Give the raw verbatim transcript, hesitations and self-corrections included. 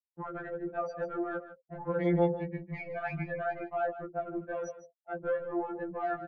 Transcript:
more than anything else everywhere, and we're able to contain ninety to ninety-five percent of the dose under the environment.